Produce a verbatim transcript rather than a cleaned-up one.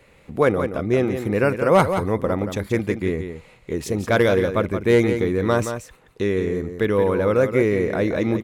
Bueno, bueno también, también generar, generar trabajo, trabajo, ¿no? Para, para mucha gente que, que se encarga de la parte técnica y demás. Eh, pero, pero la verdad que hay, hay mucha